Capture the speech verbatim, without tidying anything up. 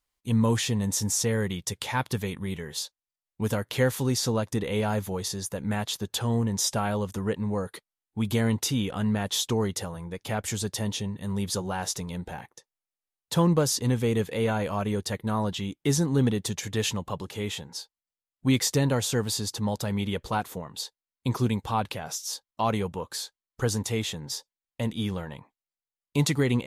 emotion, and sincerity to captivate readers. With our carefully selected A I voices that match the tone and style of the written work, we guarantee unmatched storytelling that captures attention and leaves a lasting impact. ToneBus' innovative A I audio technology isn't limited to traditional publications. We extend our services to multimedia platforms, including podcasts, audiobooks, presentations, and e-learning. Integrating